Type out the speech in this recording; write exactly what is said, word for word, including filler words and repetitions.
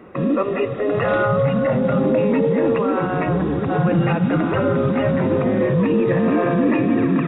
Come get to know, come get to know. When I come up, never be done.